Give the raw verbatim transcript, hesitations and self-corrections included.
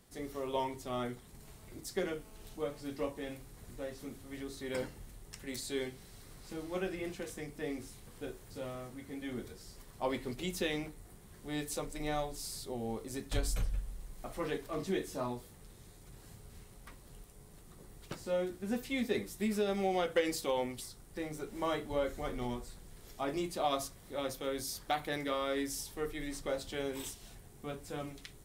for a long time. It's going to work as a drop-in replacement for Visual Studio pretty soon. So what are the interesting things that uh, we can do with this? Are we competing with something else, or is it just a project unto itself? So there's a few things. These are more my brainstorms, things that might work, might not. I need to ask, I suppose, back-end guys for a few of these questions, but um,